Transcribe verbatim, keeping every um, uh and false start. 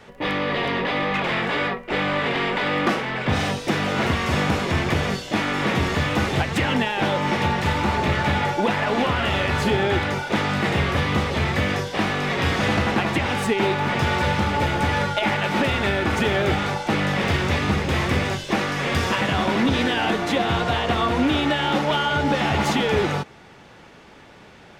I don't know what I wanna do. I don't see anything to do. I don't need no job, I don't need no one but you.